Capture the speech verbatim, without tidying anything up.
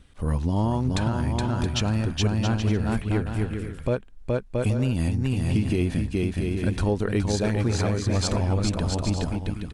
For a long, For a long time, time, the giant, the giant would not hear her. But, but, but, in the end, he gave, he gave, and told her exactly how it must all be done.